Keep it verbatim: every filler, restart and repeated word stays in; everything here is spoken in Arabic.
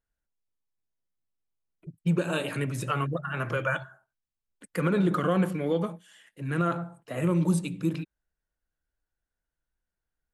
دي بقى يعني بز... انا بقى انا بقى كمان اللي كرهني في الموضوع ده ان انا تقريبا جزء كبير